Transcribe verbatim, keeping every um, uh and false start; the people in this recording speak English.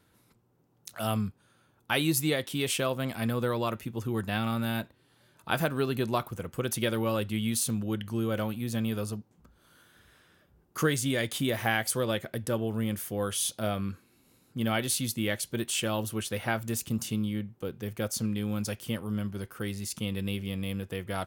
Um, I use the IKEA shelving. I know there are a lot of people who are down on that. I've had really good luck with it. I put it together well. I do use some wood glue. I don't use any of those crazy IKEA hacks where like I double reinforce. Um, you know, I just use the Expedit shelves, which they have discontinued, but they've got some new ones. I can't remember the crazy Scandinavian name that they've got